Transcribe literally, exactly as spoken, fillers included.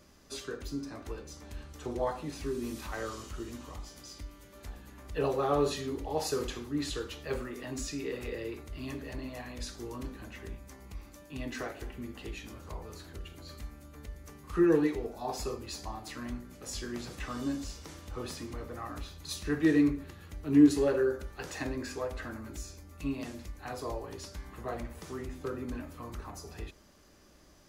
scripts and templates to walk you through the entire recruiting process. It allows you also to research every N C A A and N A I A school in the country and track your communication with all those coaches. Recruiter Elite will also be sponsoring a series of tournaments, hosting webinars, distributing a newsletter, attending select tournaments, and, as always, providing a free thirty minute phone consultation.